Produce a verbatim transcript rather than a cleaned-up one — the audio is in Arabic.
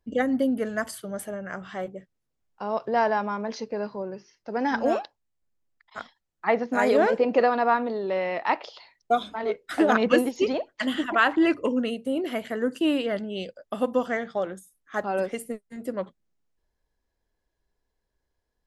براندنج لنفسه مثلا او حاجة. اه لا لا، ما عملش كده خالص. طب انا هقوم، لا. عايزه اسمع لي ايوه اغنيتين كده وانا بعمل آه، اكل. اسمع تحفة. لي لا اغنيتين بصي، لشيرين. انا هبعت لك اغنيتين هيخلوكي يعني هوبا خير خالص، خلاص. هتحسي ان انت مبسوطة.